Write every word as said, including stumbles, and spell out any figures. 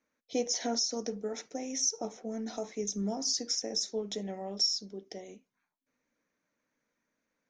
It's also the birthplace of one of his most successful generals, Subutai.